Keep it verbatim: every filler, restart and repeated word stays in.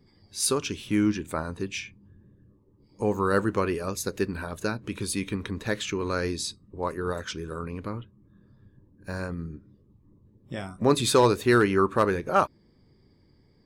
such a huge advantage over everybody else that didn't have that, because you can contextualize what you're actually learning about. Um, yeah. Once you saw the theory, you were probably like, oh,